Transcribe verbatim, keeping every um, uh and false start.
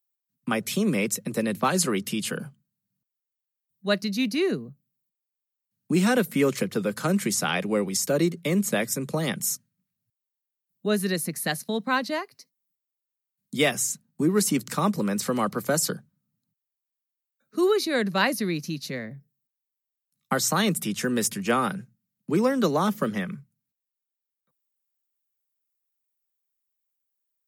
My teammates and an advisory teacher. What did you do? We had a field trip to the countryside where we studied insects and plants. Was it a successful project? Yes, we received compliments from our professor. Who was your advisory teacher? Our science teacher, Mister John. We learned a lot from him.